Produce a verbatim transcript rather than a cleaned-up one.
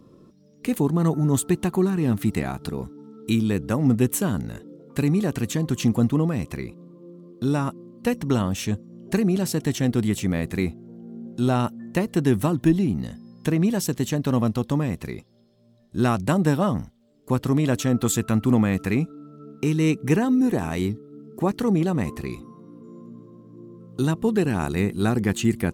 che formano uno spettacolare anfiteatro, il Dôme des Zan, tremilatrecentocinquantuno metri, la Tête Blanche, tremilasettecentodieci metri, la Tête de Valpelline, tremilasettecentonovantotto metri, la Dent de Reims, quattromilacentosettantuno metri e le Grand Murailles, quattromila metri. La Poderale, larga circa